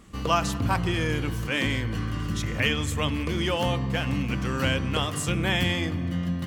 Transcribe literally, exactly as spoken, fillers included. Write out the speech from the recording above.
Last packet of fame. She hails from New York and the dreadnought's her name.